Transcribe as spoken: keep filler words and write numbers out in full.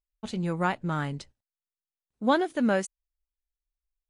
Not in your right mind. One of the most